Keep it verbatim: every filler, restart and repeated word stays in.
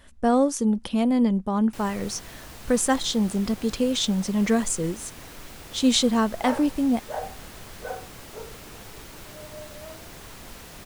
bells and cannon and bonfires, processions and deputations and addresses. She should have everything that